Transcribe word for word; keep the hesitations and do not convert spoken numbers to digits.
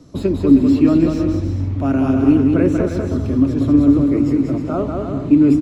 en condiciones para abrir presas, porque además eso no es lo que dice el tratado, y nuestra